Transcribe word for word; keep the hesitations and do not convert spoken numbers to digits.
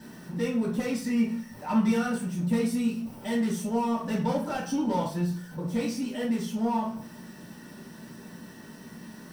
The thing with Casey, I'm gonna be honest with you, Casey ended Swamp. They both got two losses, but Casey ended Swamp